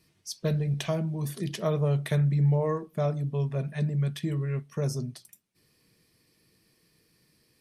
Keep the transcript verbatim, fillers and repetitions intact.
Spending time with each other can be more valuable than any material present.